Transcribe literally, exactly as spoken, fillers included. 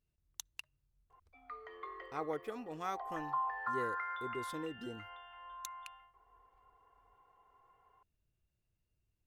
Awotwe mbɔ ho akron ye edoso ne bien.